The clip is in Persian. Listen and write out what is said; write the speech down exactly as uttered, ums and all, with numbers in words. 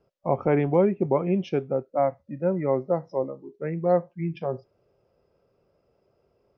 آخرین باری که با این شدت برف دیدم یازده سالم بود و این برف تو این چند